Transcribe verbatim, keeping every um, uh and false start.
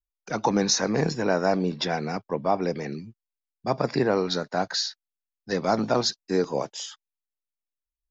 A començaments de l'edat mitjana probablement va patir els atacs de vàndals i de gots.